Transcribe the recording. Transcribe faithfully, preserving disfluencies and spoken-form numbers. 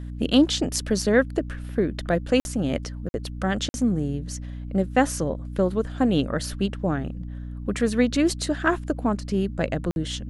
The ancients preserved the fruit by placing it, with its branches and leaves, in a vessel filled with honey or sweet wine, which was reduced to half the quantity by ebullition.